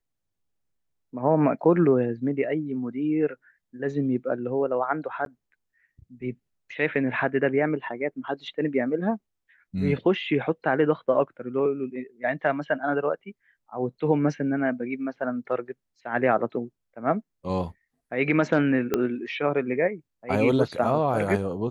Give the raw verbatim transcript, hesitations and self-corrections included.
ما هو ما كله يا زميلي، اي مدير لازم يبقى اللي هو لو عنده حد بي- شايف ان الحد ده بيعمل حاجات محدش تاني بيعملها، امم. بيخش يحط عليه ضغط اكتر، اللي هو يقول له يعني انت مثلا، انا دلوقتي عودتهم مثلا ان انا بجيب مثلا تارجت عالي على طول، تمام. اه. هيجي مثلا ال- ال- الشهر اللي جاي هيجي هيقول لك يبص على اه، التارجت.